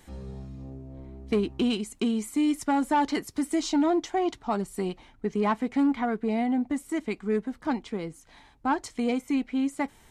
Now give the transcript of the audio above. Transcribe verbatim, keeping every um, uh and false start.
The E C spells out its position on trade policy with the African, Caribbean and Pacific group of countries, but the A C P Secretary